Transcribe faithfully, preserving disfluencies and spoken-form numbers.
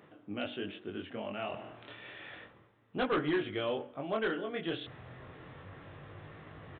message that has gone out. A number of years ago, I'm wondering, let me just